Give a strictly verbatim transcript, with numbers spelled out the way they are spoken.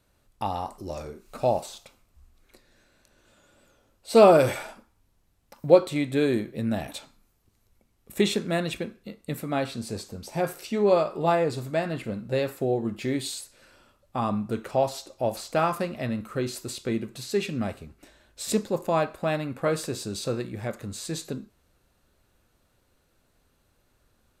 are low cost. So what do you do in that? Efficient management information systems have fewer layers of management, therefore reduce um, the cost of staffing and increase the speed of decision making. Simplified planning processes so that you have consistent